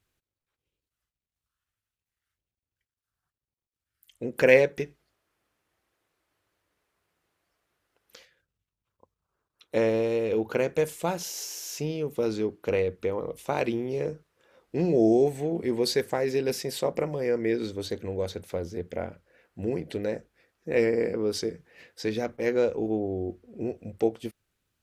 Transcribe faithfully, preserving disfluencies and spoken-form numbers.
Um crepe. É, o crepe é facinho fazer o crepe. É uma farinha, um ovo e você faz ele assim só para amanhã mesmo, você que não gosta de fazer para muito, né? É, você, você já pega o, um, um pouco de